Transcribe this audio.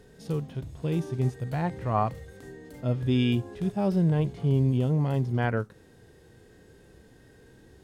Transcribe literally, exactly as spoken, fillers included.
episode took place against the backdrop of the two thousand nineteen Young Minds Matter